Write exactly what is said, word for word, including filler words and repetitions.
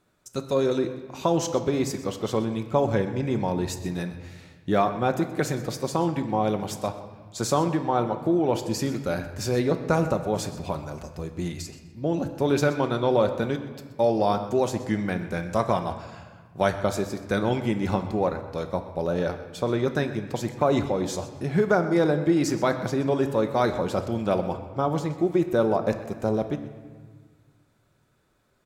Sitten toi oli hauska biisi, koska se oli niin kauhean minimalistinen. Ja mä tykkäsin tosta soundimaailmasta. Se soundimaailma kuulosti siltä, että se ei ole tältä vuosituhannelta toi biisi. Mulle tuli semmoinen olo, että nyt ollaan vuosikymmenten takana, vaikka se sitten onkin ihan tuore toi kappale. Ja se oli jotenkin tosi kaihoisa. Ja hyvän mielen biisi, vaikka siinä oli toi kaihoisa tunnelma. Mä voisin kuvitella, että tällä pit...